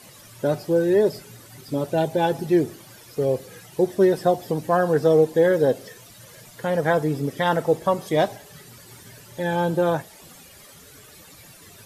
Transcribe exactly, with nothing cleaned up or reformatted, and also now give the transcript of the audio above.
that's what it is. It's not that bad to do. So hopefully this helps some farmers out there that kind of have these mechanical pumps yet. And uh,